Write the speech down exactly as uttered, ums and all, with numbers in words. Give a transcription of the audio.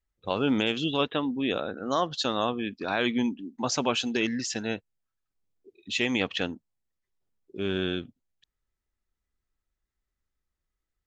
Tabii mevzu zaten bu ya. Ne yapacaksın abi? Her gün masa başında elli sene şey mi yapacaksın? Ee,